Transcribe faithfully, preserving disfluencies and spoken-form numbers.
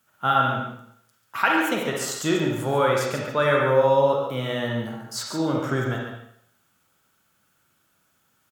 Um, how do you think that student voice can play a role in school improvement?